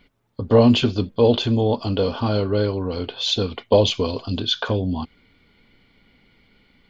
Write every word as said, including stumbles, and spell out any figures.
A branch of the Baltimore and Ohio Railroad served Boswell and its coal mine.